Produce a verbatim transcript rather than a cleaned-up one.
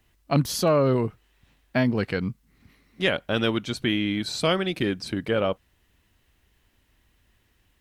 I'm so Anglican. Yeah, and there would just be so many kids who get up